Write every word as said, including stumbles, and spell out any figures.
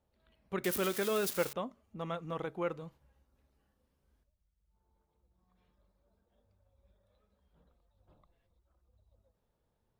¿Por qué fue lo que lo despertó? No, me, no recuerdo.